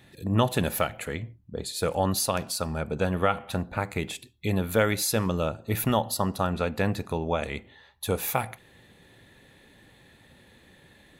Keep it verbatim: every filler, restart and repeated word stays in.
not in a factory, basically, so on site somewhere, but then wrapped and packaged in a very similar, if not sometimes identical way to a factory.